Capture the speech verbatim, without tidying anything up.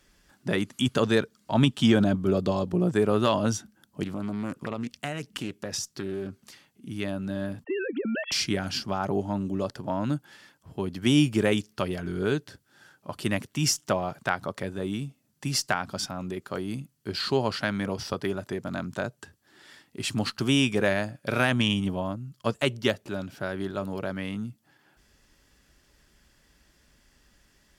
De itt, itt azért, ami kijön ebből a dalból azért az az, hogy van valami elképesztő ilyen siás váró hangulat van, hogy végre itt a jelölt, akinek tiszták a kezei, tiszták a szándékai, ő soha semmi rosszat életében nem tett, és most végre remény van, az egyetlen felvillanó remény,